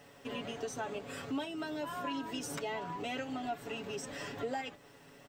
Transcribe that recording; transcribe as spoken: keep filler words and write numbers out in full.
dito sa amin. May mga freebies yan. Merong mga freebies. Like